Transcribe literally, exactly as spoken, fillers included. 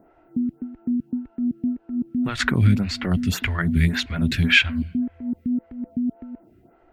Let's go ahead and start the story-based meditation.